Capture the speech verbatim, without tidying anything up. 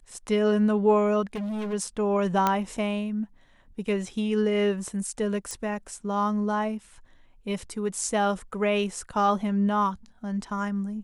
Still in the world can he restore thy fame, because he lives and still expects long life, if to itself grace call him not untimely.